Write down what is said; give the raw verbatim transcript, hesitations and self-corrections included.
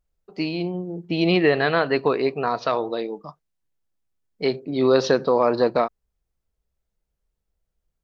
तीन तीन ही देना है ना, देखो एक नासा होगा ही होगा, एक यूएस है तो हर जगह।